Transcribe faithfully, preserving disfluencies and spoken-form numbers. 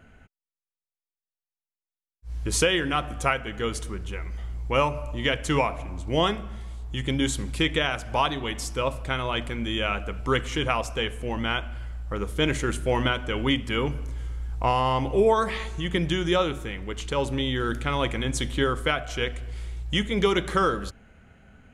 You say you're not the type that goes to a gym. Well, you got two options. One, you can do some kick-ass bodyweight stuff, kind of like in the, uh, the Brick Shithouse Day format, or the finishers format that we do. Um, or you can do the other thing, which tells me you're kind of like an insecure fat chick. You can go to curves.